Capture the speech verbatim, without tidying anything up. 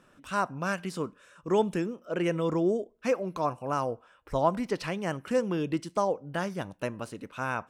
ภาพมากที่สุดรวมถึงเรียนรู้ให้องค์กรของเราพร้อมที่จะใช้งานเครื่องมือดิจิทัลได้อย่างเต็มประสิทธิภาพ